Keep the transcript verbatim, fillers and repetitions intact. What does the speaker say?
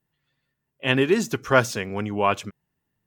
And it is depressing when you watch